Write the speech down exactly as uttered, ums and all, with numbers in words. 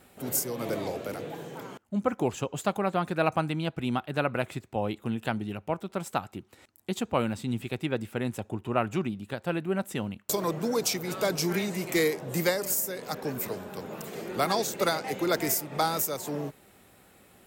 dell'opera. Un percorso ostacolato anche dalla pandemia prima e dalla Brexit poi, con il cambio di rapporto tra stati. E c'è poi una significativa differenza cultural-giuridica tra le due nazioni. Sono due civiltà giuridiche diverse a confronto. La nostra è quella che si basa su un